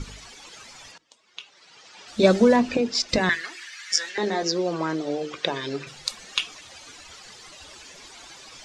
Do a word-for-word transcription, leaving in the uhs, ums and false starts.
Yagulako ekitaano zonna n'aziwa omwana ow'okutaano.